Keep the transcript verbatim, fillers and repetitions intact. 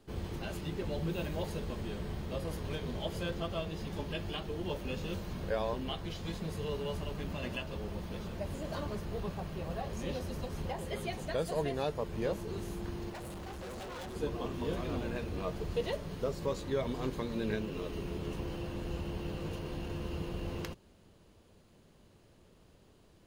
Das liegt aber auch mit an dem Offset-Papier. Das ist das Problem. Ein Offset hat halt nicht die komplett glatte Oberfläche. Ja. Und matt gestrichen ist oder sowas hat auf jeden Fall eine glatte Oberfläche. Das ist jetzt auch noch das Probepapier, oder? Ist nee, das, ist das, das ist jetzt das, das ist Originalpapier. Das ist Offset-Papier, was ihr in den Händen hattet. Bitte? Das, was ihr am Anfang in den Händen hattet.